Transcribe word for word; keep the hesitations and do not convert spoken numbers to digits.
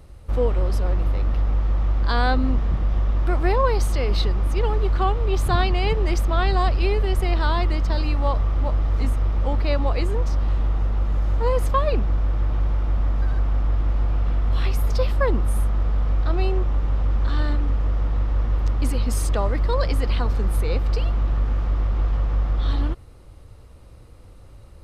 photos or anything. Um, but railway stations, you know, you come, you sign in, they smile at you, they say hi, they tell you what, what is okay and what isn't, and it's fine. Why is the difference? I mean, um, is it historical? Is it health and safety?